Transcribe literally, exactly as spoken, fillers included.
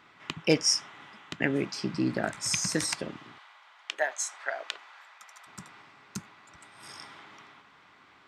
it's memrytd.system. That's the problem.